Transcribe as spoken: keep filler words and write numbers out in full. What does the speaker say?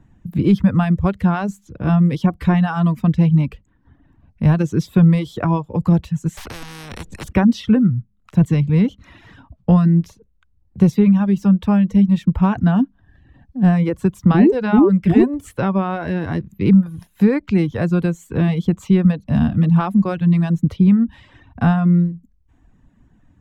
wie ich mit meinem Podcast. Ähm, ich habe keine Ahnung von Technik. Ja, das ist für mich auch, oh Gott, das ist, das ist ganz schlimm tatsächlich. Und deswegen habe ich so einen tollen technischen Partner. Äh, jetzt sitzt Malte da und grinst, aber äh, eben wirklich, also dass äh, ich jetzt hier mit, äh, mit Hafengold und dem ganzen Team ähm,